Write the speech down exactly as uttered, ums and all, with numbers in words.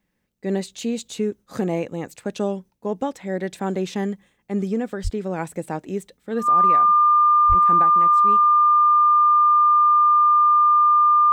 Gunas Cheese Chute Chune Lance Twitchell, Goldbelt Heritage Foundation, and the University of Alaska Southeast for this audio. And come back next week